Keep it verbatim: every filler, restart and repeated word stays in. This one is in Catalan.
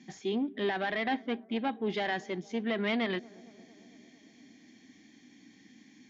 cinc, la barrera efectiva pujarà sensiblement en el